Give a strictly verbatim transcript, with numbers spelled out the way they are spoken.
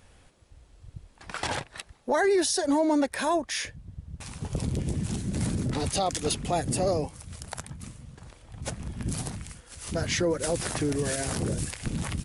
Why are you sitting home on the couch? On top of this plateau. Not sure what altitude we're at, but